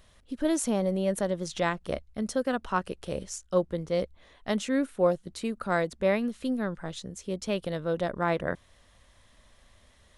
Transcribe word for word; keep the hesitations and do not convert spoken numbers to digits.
He put his hand in the inside of his jacket and took out a pocket case, opened it, and drew forth the two cards bearing the finger impressions he had taken of Odette Rider.